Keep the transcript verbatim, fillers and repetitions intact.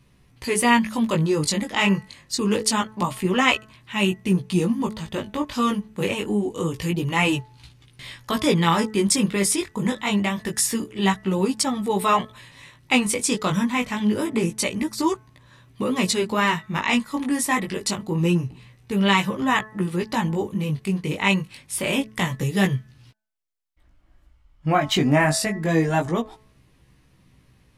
Thời gian không còn nhiều cho nước Anh, dù lựa chọn bỏ phiếu lại hay tìm kiếm một thỏa thuận tốt hơn với e u ở thời điểm này. Có thể nói tiến trình Brexit của nước Anh đang thực sự lạc lối trong vô vọng. Anh sẽ chỉ còn hơn hai tháng nữa để chạy nước rút. Mỗi ngày trôi qua mà Anh không đưa ra được lựa chọn của mình, tương lai hỗn loạn đối với toàn bộ nền kinh tế Anh sẽ càng tới gần. Ngoại trưởng Nga Sergei Lavrov